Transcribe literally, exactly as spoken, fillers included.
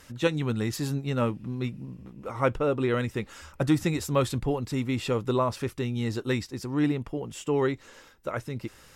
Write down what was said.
Genuinely, this isn't, you know, me hyperbole or anything. I do think it's the most important T V show of the last fifteen years at least. It's a really important story that I think